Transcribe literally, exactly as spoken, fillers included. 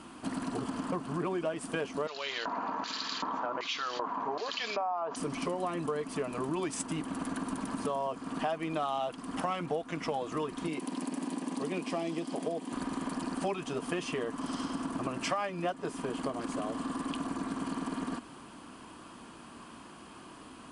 A really nice fish right away here. Just gotta make sure we're, we're working uh, some shoreline breaks here, and they're really steep. So having uh, prime bolt control is really key. We're gonna try and get the whole footage of the fish here. I'm gonna try and net this fish by myself.